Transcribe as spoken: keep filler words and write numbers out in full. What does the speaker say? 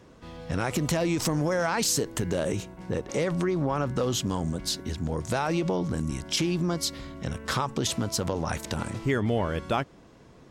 And I can tell you from where I sit today that every one of those moments is more valuable than the achievements and accomplishments of a lifetime. Hear more at Doctor